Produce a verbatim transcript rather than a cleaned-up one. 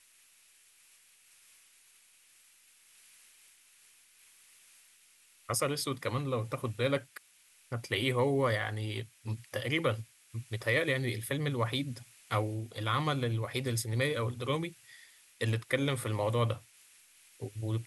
عسل اسود كمان لو تاخد بالك هتلاقيه هو يعني م- تقريبا متهيألي يعني الفيلم الوحيد او العمل الوحيد السينمائي او الدرامي اللي اتكلم في الموضوع ده،